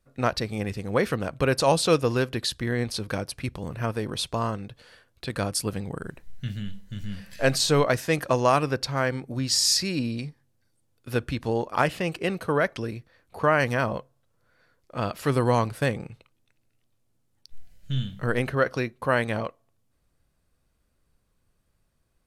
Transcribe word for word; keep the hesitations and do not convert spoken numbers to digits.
not taking anything away from that, but it's also the lived experience of God's people and how they respond to God's living word. Mm-hmm, mm-hmm. And so I think a lot of the time we see the people, I think incorrectly, crying out uh, for the wrong thing. Hmm. Or incorrectly crying out